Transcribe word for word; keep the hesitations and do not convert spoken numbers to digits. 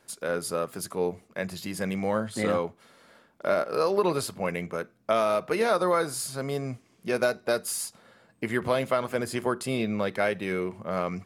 as uh, physical entities anymore. So yeah. uh, a little disappointing, but uh, but yeah, otherwise, I mean, yeah, that that's if you're playing Final Fantasy fourteen like I do, um,